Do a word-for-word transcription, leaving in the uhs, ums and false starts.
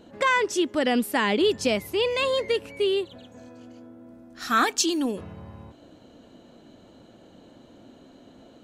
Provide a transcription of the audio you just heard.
कांचीपुरम साड़ी जैसी नहीं दिखती। हाँ चीनू,